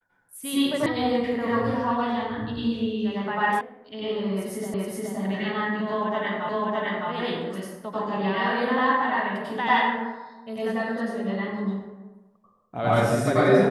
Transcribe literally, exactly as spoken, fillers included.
Sí, pues eh, creo que es hawaiana y al parecer eh, se, se- se está entrenando y todo para el, pa- para el papel. Entonces tocaría verla para ver qué tal es la actuación de la niña. A ver si se parece.